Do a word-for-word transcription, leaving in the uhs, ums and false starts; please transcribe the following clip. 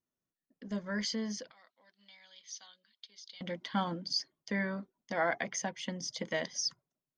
The verses are ordinarily sung to standard tones, though there are exceptions to this.